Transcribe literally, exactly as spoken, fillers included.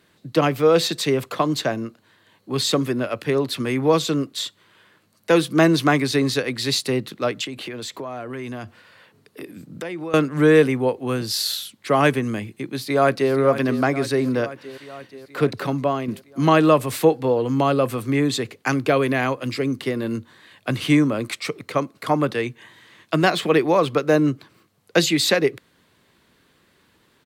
diversity of content was something that appealed to me. It wasn't those men's magazines that existed, like G Q and Esquire, Arena, they weren't really what was driving me. It was the idea of having a magazine that could combine my love of football and my love of music and going out and drinking and, and humour and com- comedy. And that's what it was. But then, as you said, it